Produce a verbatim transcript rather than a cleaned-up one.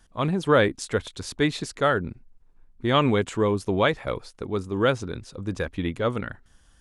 On his right stretched a spacious garden, beyond which rose the White House that was the residence of the deputy governor.